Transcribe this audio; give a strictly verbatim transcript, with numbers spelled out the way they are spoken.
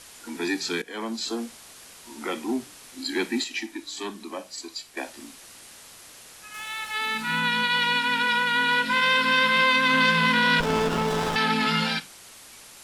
Композиция Эванса в году две тысячи пятьсот двадцать пятом.